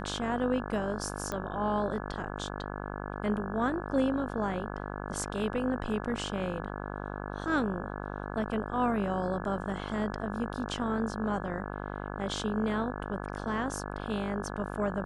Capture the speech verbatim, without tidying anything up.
shadowy ghosts of all it touched, and one gleam of light, escaping the paper shade, hung like an aureole above the head of Yuki-chan's mother as she knelt with clasped hands before the